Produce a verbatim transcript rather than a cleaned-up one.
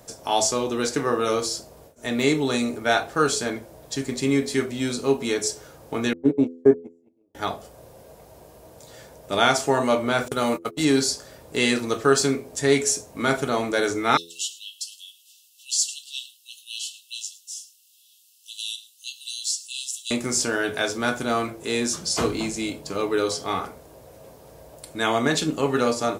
Also, the risk of overdose, enabling that person to continue to abuse opiates when they really should be seeking help. The last form of methadone abuse is when the person takes methadone that is not concerned, as methadone is so easy to overdose on. Now, I mentioned overdose on